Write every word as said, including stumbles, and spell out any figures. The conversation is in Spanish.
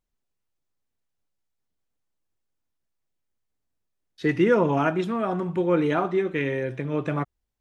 Sí, tío, ahora mismo ando un poco liado, tío, que tengo tema